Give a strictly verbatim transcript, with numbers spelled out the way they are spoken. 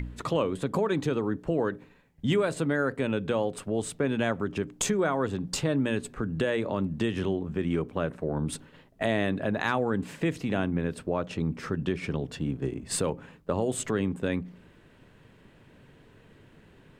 It's close. According to the report, U S American adults will spend an average of two hours and ten minutes per day on digital video platforms and an hour and fifty-nine minutes watching traditional T V. So the whole stream thing.